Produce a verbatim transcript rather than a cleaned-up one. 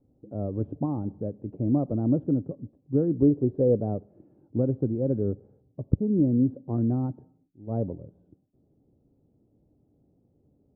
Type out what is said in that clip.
uh, response that, that came up. And I'm just going to very briefly say about letters to the editor, opinions are not libelous.